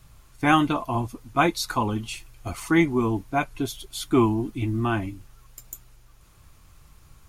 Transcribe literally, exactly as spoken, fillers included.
Founder of Bates College, a Free Will Baptist school in Maine.